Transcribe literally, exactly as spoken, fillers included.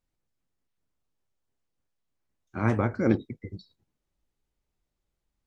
Ai, bacana.